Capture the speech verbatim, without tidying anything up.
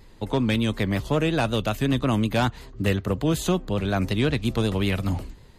convenio que mejore la dotación económica del propuesto por el anterior equipo de gobierno.